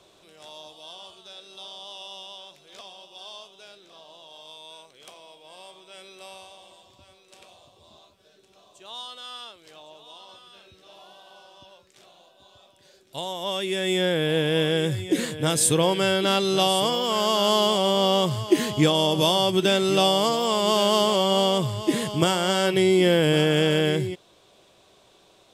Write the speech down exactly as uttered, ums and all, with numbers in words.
آیه نصر من الله یا عبدالله معنی